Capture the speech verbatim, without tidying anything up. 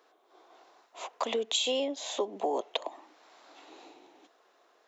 включи субботу